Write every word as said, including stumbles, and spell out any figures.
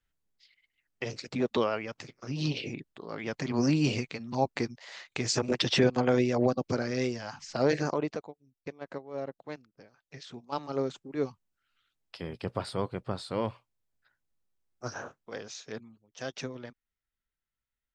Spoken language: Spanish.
Es que tío, todavía te lo dije, todavía te lo dije, que no, que, que ese muchacho yo no le veía bueno para ella. ¿Sabes ahorita con qué me acabo de dar cuenta? Que su mamá lo descubrió. ¿Qué, qué pasó? ¿Qué pasó? Ah, Pues el muchacho le